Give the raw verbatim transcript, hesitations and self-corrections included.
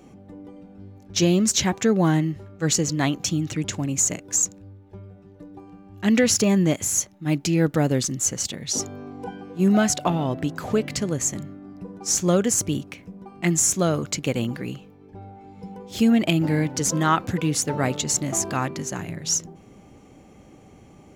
James chapter one, verses nineteen through twenty-six. Understand this, my dear brothers and sisters. You must all be quick to listen, slow to speak, and slow to get angry. Human anger does not produce the righteousness God desires.